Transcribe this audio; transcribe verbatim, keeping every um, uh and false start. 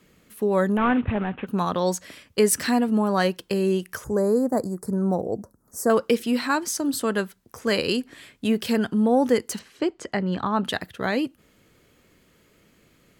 for non-parametric models is kind of more like a clay that you can mold. So if you have some sort of clay, you can mold it to fit any object, right?